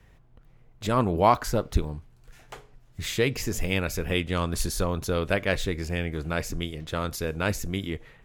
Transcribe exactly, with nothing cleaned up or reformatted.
John walks up to him, shakes his hand. I said, hey, John, this is so-and-so. That guy shakes his hand and goes, nice to meet you. And John said, nice to meet you.